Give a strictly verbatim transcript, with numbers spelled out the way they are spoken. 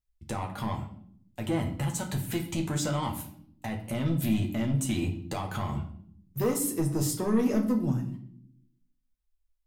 dot com. Again, that's up to fifty percent off at M V M T dot com. This is the story of the one.